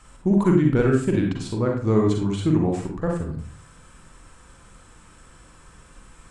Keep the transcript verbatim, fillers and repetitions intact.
Who could be better fitted to select those who are suitable for preferment?